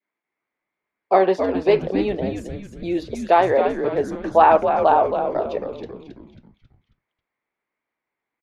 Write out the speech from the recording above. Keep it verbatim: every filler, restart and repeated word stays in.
Artist Vic Muniz used Skyrim for his Cloud Cloud project.